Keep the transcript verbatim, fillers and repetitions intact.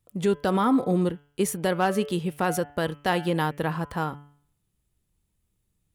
جو تمام عمر اس دروازے کی حفاظت پر تعینات رہا تھا۔